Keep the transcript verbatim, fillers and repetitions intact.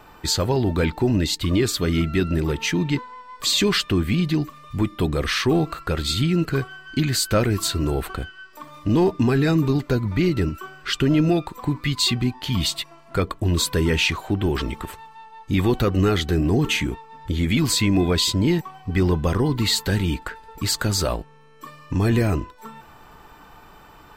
рисовал угольком на стене своей бедной лачуги все, что видел, будь то горшок, корзинка или старая циновка. Но Малян был так беден, что не мог купить себе кисть, как у настоящих художников. И вот однажды ночью явился ему во сне белобородый старик и сказал: «Малян,